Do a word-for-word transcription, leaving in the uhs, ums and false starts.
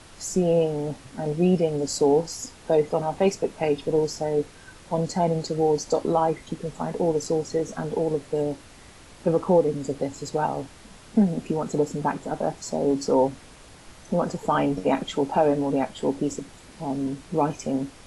seeing and reading the source, both on our Facebook page but also on turning towards dot life. You can find all the sources and all of the, the recordings of this as well, if you want to listen back to other episodes, or you want to find the actual poem or the actual piece of um, writing